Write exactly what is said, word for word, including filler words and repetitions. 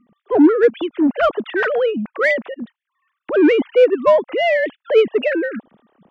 Homer repeats himself eternally, granted. When they say that Voltaire's plays together,